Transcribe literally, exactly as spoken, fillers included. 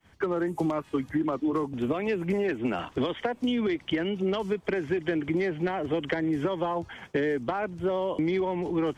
Na rynku ma swój klimat urok. Dzwonię z Gniezna. W ostatni weekend nowy prezydent Gniezna zorganizował e, bardzo miłą uroczystość.